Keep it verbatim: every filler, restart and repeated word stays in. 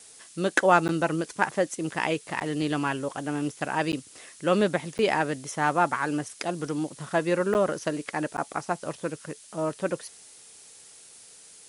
مقوا منبر مطفع فتسيم كأي كألني لما اللو قدم مستر أبي لو مبحل في أبد الدسابة على المسكال بدون مقتخبير الله رأس اللي كان بأبقاسات أرثوذكس